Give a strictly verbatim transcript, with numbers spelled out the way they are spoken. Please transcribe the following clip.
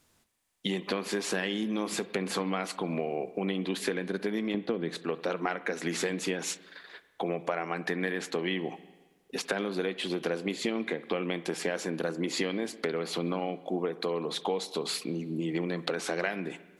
Y entonces ahí no se pensó más como una industria del entretenimiento de explotar marcas, licencias, como para mantener esto vivo. Están los derechos de transmisión, que actualmente se hacen transmisiones, pero eso no cubre todos los costos, ni, ni de una empresa grande.